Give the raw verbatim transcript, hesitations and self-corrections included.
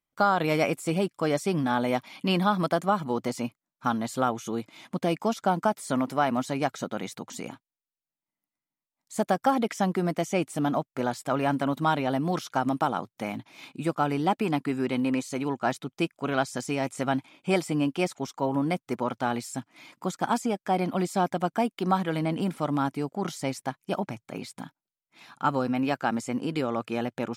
Kaaria ja etsi heikkoja signaaleja, niin hahmotat vahvuutesi, Hannes lausui, mutta ei koskaan katsonut vaimonsa jaksotodistuksia. sata kahdeksankymmentäseitsemän oppilasta oli antanut Marjalle murskaavan palautteen, joka oli läpinäkyvyyden nimissä julkaistu Tikkurilassa sijaitsevan Helsingin keskuskoulun nettiportaalissa, koska asiakkaiden oli saatava kaikki mahdollinen informaatio kursseista ja opettajista. Avoimen jakamisen ideologialle perustu